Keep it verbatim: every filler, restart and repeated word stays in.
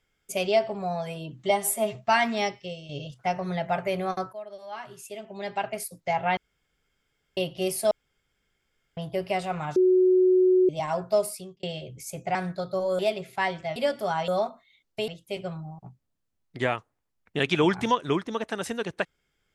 sería como de Plaza España, que está como en la parte de Nueva Córdoba, hicieron como una parte subterránea, eh, que eso permitió que haya mayor de autos sin que se tranto todo. Todavía le falta, pero todavía, no, pero, viste, como... Ya. Y aquí lo último, lo último que están haciendo es que está